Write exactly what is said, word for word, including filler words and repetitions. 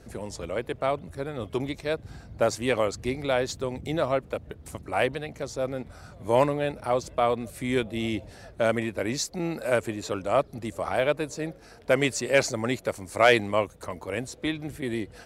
für unsere Leute bauen können und umgekehrt, dass wir als Gegenleistung innerhalb der verbleibenden Kasernen Wohnungen ausbauen für die äh, Militaristen, äh, für die Soldaten, die verheiratet sind, damit sie erst einmal nicht auf dem freien Markt Konkurrenz bilden für die